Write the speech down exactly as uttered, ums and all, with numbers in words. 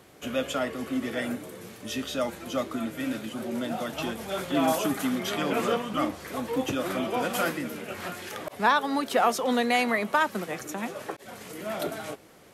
Op de website ook iedereen zichzelf zou kunnen vinden. Dus op het moment dat je iemand zoekt die moet schilderen, nou, dan toets je dat gewoon op de website in. Waarom moet je als ondernemer in Papendrecht zijn?